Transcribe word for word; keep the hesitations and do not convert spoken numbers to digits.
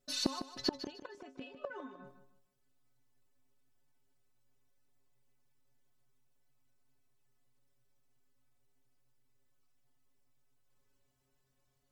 Só, só tem para setembro?